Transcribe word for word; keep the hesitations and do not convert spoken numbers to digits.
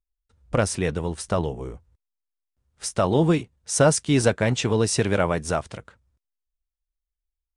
Проследовал в столовую. В столовой Саския заканчивала сервировать завтрак.